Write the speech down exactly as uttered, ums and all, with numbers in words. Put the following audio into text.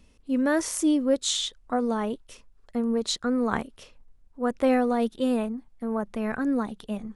You must see which are like and which unlike, what they are like in and what they are unlike in.